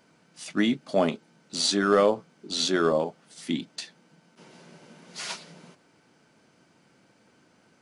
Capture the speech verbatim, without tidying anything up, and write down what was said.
three point zero zero feet.